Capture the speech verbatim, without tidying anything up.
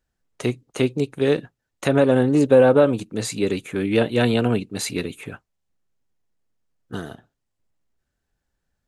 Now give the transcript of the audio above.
Tek, teknik ve temel analiz beraber mi gitmesi gerekiyor? Ya- Yan yana mı gitmesi gerekiyor? Ha.